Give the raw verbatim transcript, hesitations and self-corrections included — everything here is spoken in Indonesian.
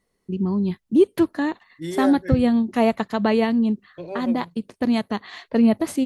di maunya gitu Kak, Iya sama tuh kayak yang kayak Kakak bayangin, ada oh, itu ternyata ternyata si